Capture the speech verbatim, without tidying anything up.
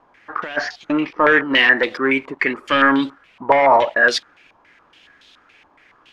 press King Ferdinand agreed to confirm Ball as